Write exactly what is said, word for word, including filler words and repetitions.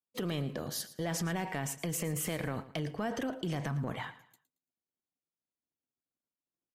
Instrumentos: las maracas, el cencerro, el cuatro y la tambora.